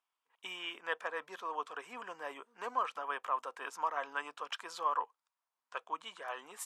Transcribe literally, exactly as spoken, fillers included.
І неперебірливу торгівлю нею не можна виправдати з моральної точки зору. Таку діяльність